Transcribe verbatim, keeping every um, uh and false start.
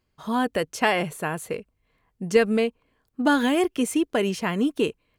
بہت اچھا احساس ہے جب میں بغیر کسی پریشانی کے